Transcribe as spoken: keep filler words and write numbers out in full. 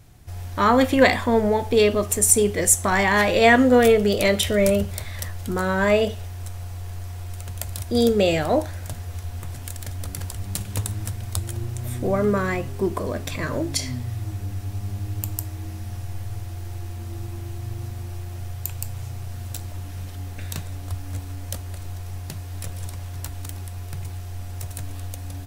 All of you at home won't be able to see this, but I am going to be entering my email for my Google account.